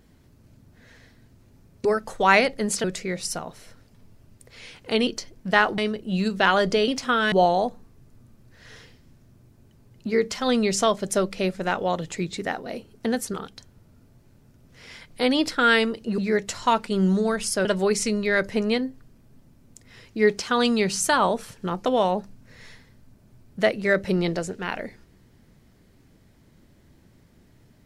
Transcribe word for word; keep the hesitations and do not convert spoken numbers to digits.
You're quiet and still to yourself. And that time you validate time wall, you're telling yourself it's okay for that wall to treat you that way, and it's not. Anytime you're talking more so than voicing your opinion, you're telling yourself, not the wall, that your opinion doesn't matter.